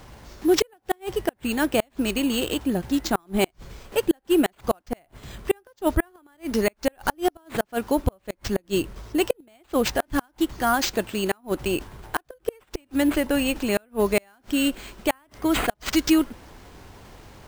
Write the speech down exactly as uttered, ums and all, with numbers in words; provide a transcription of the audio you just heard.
मुझे लगता है कि कटरीना कैफ मेरे लिए एक लकी चार्म है, एक लकी मैस्कॉट है। प्रियंका चोपड़ा हमारे डायरेक्टर अली अब्बास जफर को परफेक्ट लगी, लेकिन मैं सोचता था कि काश कटरीना होती। अतुल के स्टेटमेंट से तो ये क्लियर हो गया कि कैट को सब्स्टिट्यूट